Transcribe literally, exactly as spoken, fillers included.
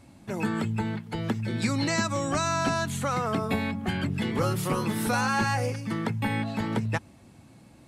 You never run from, run from a fight.